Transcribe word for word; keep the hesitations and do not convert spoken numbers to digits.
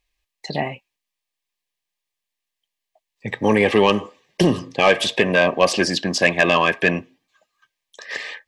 today? Good morning, everyone. I've just been, uh, whilst Lizzie's been saying hello, I've been